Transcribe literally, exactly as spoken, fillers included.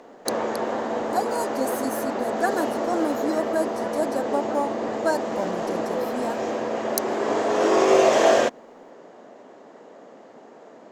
Enye dzesi si ɖe Ghana dukɔmeviwo ƒe dzidzedzekpɔkpɔ ƒe gɔmedzedze fia.